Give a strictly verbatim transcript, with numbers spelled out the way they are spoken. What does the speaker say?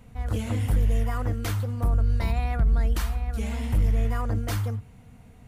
Yeah. Put it on and make him wanna marry me. Yeah. Put it on and make him